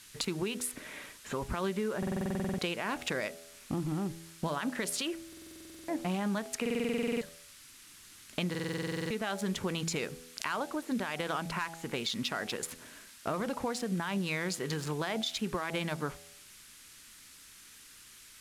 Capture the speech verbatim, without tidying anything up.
two weeks. So we'll probably do a date after it. Mm-hmm. Well, I'm Christy. And let's get it. In two thousand twenty-two, Alec was indicted on tax evasion charges. Over the course of nine years, it is alleged he brought in over